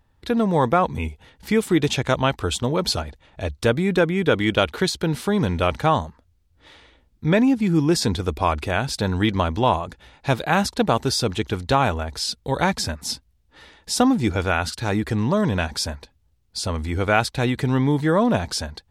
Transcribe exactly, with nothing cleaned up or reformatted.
To know more about me, feel free to check out my personal website at w w w dot crispin freeman dot com. Many of you who listen to the podcast and read my blog have asked about the subject of dialects or accents. Some of you have asked how you can learn an accent. Some of you have asked how you can remove your own accent,